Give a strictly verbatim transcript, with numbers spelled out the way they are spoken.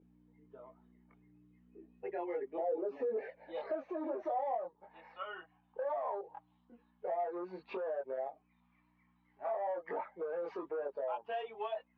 You don't. I think I wear the gloves. Let's see, yeah. let's see this arm. Yes, sir. Oh. All right, this is Chad now. Oh, God, man, that's a breath off. I'll tell you what.